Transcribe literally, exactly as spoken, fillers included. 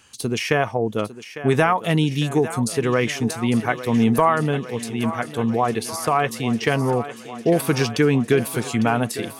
to the shareholder without any legal consideration to the impact on the environment or to the impact on wider society in general, or for just doing good for humanity.